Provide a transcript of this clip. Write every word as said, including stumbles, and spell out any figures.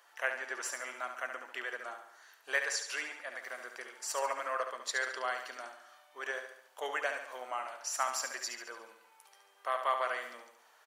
കഴിഞ്ഞ ദിവസങ്ങളിൽ നാം കണ്ടുമുട്ടി വരുന്ന ലെറ്റ് us ഡ്രീം എന്ന ഗ്രന്ഥത്തിൽ സോളമനോടൊപ്പം ചേർത്ത് വായിക്കുന്ന ഒരു കോവിഡ് അനുഭവമാണ് സാംസന്റെ ജീവിതവും. പാപ്പ പറയുന്നു,